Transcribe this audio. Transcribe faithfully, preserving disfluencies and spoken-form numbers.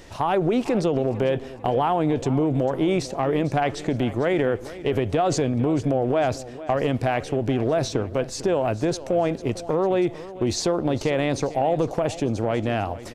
High weakens a little bit, allowing it to move more east. Our impacts could be greater. If it doesn't, moves more west, our impacts will be lesser. But still, at this point, it's early. We certainly can't answer all the questions right now.